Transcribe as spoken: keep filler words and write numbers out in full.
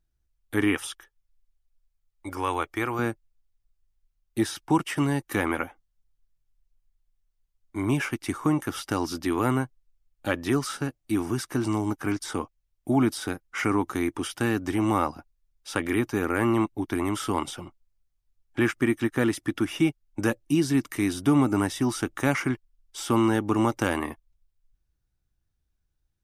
Ревск. Глава первая. Испорченная камера. Миша тихонько встал с дивана, оделся и выскользнул на крыльцо. Улица, широкая и пустая, дремала, согретая ранним утренним солнцем. Лишь перекликались петухи, да изредка из дома доносился кашель, сонное бормотание.